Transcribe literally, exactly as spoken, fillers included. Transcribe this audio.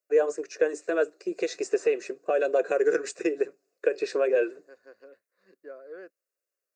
Yalnızın küçükken istemez ki, keşke isteseymişim. Halen daha kar görmüş değilim. Kaç yaşıma geldim. Ya evet.